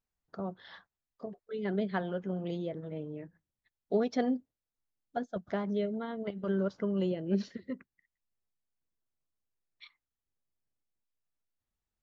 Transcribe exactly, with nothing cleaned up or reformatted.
ก็ก็ไม่งั้นไม่ทันรถโรงเรียนอะไรอย่างเงี้ยโอ้ยฉันประสบการณ์เยอะมากเลยบนรถโรงเรียน